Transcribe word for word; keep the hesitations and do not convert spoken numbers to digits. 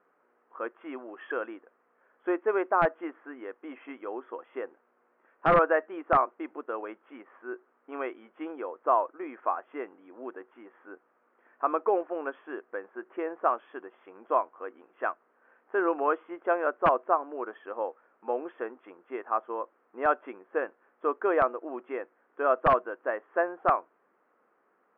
和祭物设立的，所以这位大祭司也必须有所献的。他若在地上，必不得为祭司，因为已经有照律法献礼物的祭司。他们供奉的事本是天上事的形状和影像，正如摩西将要造帐幕的时候，蒙神警戒他说：你要谨慎，做各样的物件都要照着在山上